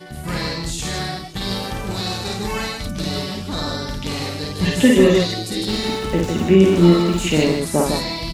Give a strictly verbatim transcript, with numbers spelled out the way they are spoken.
Что делать, если тебе не отвечает сам?